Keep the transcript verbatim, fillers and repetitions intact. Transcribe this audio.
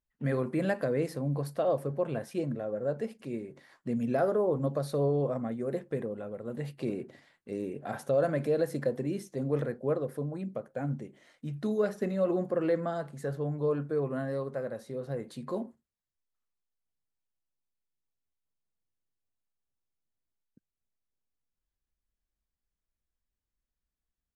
Me golpeé en la cabeza, a un costado, fue por la sien. La verdad es que de milagro no pasó a mayores, pero la verdad es que eh, hasta ahora me queda la cicatriz, tengo el recuerdo, fue muy impactante. ¿Y tú has tenido algún problema, quizás un golpe o una anécdota graciosa de chico?